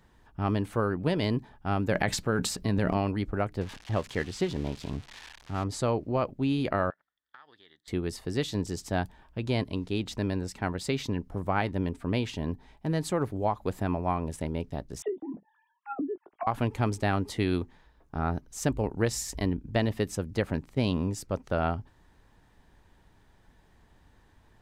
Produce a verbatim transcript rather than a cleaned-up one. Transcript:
Um, and for women, um, they're experts in their own reproductive healthcare decision-making. Um, so what we are obligated to as physicians is to, again, engage them in this conversation and provide them information and then sort of walk with them along as they make that decision. Often comes down to uh, simple risks and benefits of different things, but the